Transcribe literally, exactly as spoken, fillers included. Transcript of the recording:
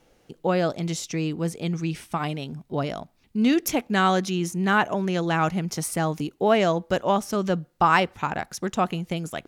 The oil industry was in refining oil. New technologies not only allowed him to sell the oil, but also the byproducts. We're talking things like